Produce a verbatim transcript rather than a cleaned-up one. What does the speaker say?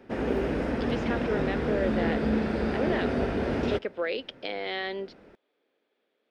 You just have to remember that, I don't know, take a break and